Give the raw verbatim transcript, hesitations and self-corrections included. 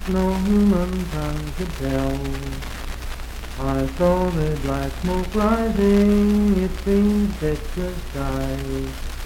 no human tongue could tell. I saw the black smoke rising, it seemed thick the sky.